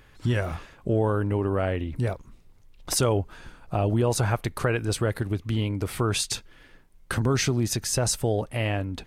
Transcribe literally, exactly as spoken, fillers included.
yeah, or notoriety. Yeah. So uh, we also have to credit this record with being the first commercially successful and